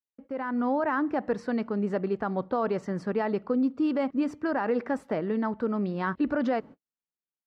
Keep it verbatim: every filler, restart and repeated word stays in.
Permetteranno ora anche a persone con disabilità motorie, sensoriali e cognitive di esplorare il castello in autonomia. Il progetto